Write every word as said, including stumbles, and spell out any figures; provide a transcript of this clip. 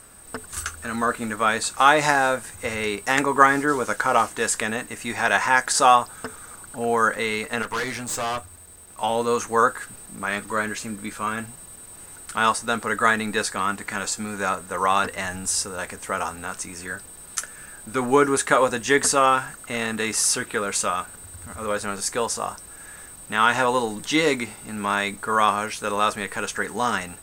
and a marking device. I have a angle grinder with a cutoff disc in it. If you had a hacksaw or a, an abrasion saw, all those work. My angle grinder seemed to be fine. I also then put a grinding disc on to kind of smooth out the rod ends so that I could thread on nuts easier. The wood was cut with a jigsaw and a circular saw, otherwise known as a skill saw. Now I have a little jig in my garage that allows me to cut a straight line.